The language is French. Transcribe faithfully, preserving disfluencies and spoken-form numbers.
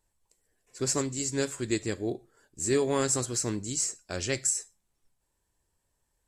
soixante-dix-neuf rue des Terreaux, zéro un, cent soixante-dix à Gex